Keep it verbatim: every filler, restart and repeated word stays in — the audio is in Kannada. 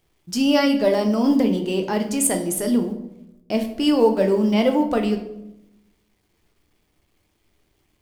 ಜಿಐಗಳ ನೋಂದಣಿಗೆ ಅರ್ಜಿ ಸಲ್ಲಿಸಲು ಎಫ್ಪಿಒಗಳು ನೆರವು ಪಡೆಯುತ್ತವೆ.